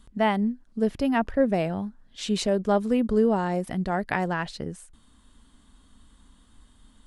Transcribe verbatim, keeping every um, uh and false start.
Then, lifting up her veil, she showed lovely blue eyes and dark eyelashes.